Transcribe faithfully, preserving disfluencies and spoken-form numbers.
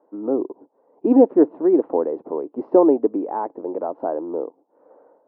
move. Even if you're three to four days per week, you still need to be active and get outside and move.